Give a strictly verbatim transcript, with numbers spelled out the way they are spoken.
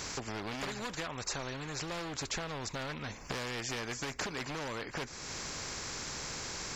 over it, wouldn't it? But it would get on the telly. I mean, there's loads of channels now, isn't there? There is, yeah. They couldn't ignore it, could